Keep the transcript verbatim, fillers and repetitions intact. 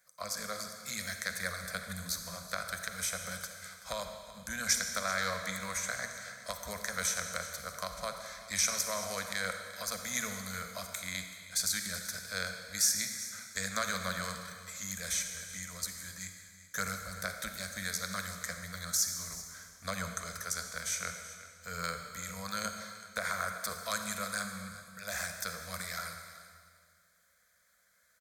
azért az éveket jelenthet mínuszban, tehát hogy kevesebbet. Ha bűnösnek találja a bíróság, akkor kevesebbet kaphat, és az van, hogy az a bírónő, aki ezt az ügyet viszi, egy nagyon-nagyon híres bíró az ügyvédi körökben, tehát tudják, hogy ez egy nagyon kemény, nagyon szigorú, nagyon következetes bírónő, tehát annyira nem lehet variálni.